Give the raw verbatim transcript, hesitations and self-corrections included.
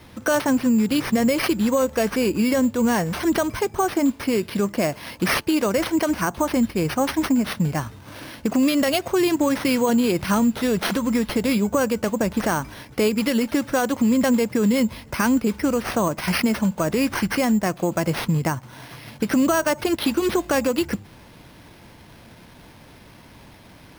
주가 상승률이 지난해 십이월까지 일 년 동안 삼 점 팔 퍼센트 기록해 십일월에 삼 점 사 퍼센트에서 상승했습니다. 국민당의 콜린 보이스 의원이 다음 주 지도부 교체를 요구하겠다고 밝히자 데이비드 리틀 프라우드 국민당 대표는 당 대표로서 자신의 성과를 지지한다고 말했습니다. 금과 같은 기금속 가격이 급